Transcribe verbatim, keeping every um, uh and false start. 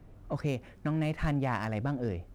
โอเคน้องไนท์ทานยาอะไรบ้างเอ่ย